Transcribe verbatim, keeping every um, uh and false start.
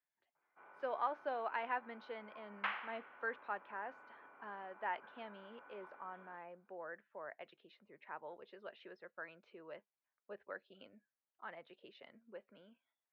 So also, I have mentioned in my first podcast uh, that Cami is on my board for Education Through Travel, which is what she was referring to with, with working on education with me.